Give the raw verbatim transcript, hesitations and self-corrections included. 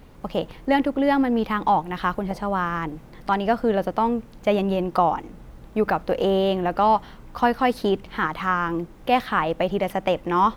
โอเคเรื่องทุกเรื่องมันมีทางออกนะคะคุณชัชวาลตอนนี้ก็คือเราจะต้องใจเย็นๆก่อนอยู่กับตัวเองแล้วก็ค่อยๆ ค, คิดหาทางแก้ไขไปทีละสเต็ปเนาะ